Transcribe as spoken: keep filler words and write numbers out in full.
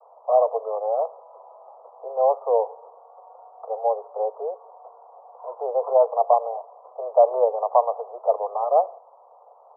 Πάρα πολύ ωραία. Είναι όσο κρεμόδης πρέπει. Έτσι, δεν χρειάζεται να πάμε στην Ιταλία για να φάμε αυτή την καρμπονάρα.